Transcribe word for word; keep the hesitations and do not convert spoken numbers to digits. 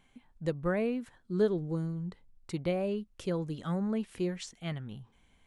The brave little wound today kill the only fierce enemy.